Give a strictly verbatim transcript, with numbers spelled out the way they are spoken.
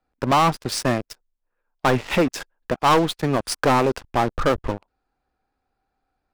The master said, "I hate the ousting of scarlet by purple."